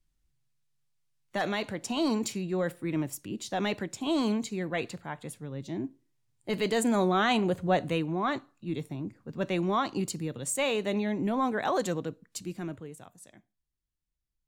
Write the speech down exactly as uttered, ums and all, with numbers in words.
That might pertain to your freedom of speech. That might pertain to your right to practice religion. If it doesn't align with what they want you to think, with what they want you to be able to say, then you're no longer eligible to, to become a police officer.